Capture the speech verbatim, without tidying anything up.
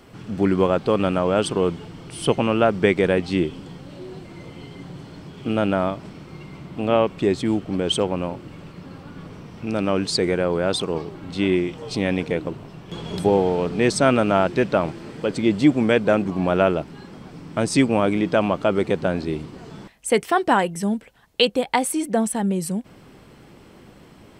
bolibagatɔ nana o y'a sɔrɔ sokɔnɔla bɛɛ kɛra ji ye. N nana n ka pièces kun bɛ so kɔnɔ n nana olu sɛgɛrɛ o y'a sɔrɔ ji ye tiɲɛni kɛ ka ban. Bon ne san nana a tɛ tan parce que ji kun bɛ dan dugumala la an si kun hakili t'a ma k'a bɛ kɛ tan ze. Cette femme par exemple était assise dans sa maison.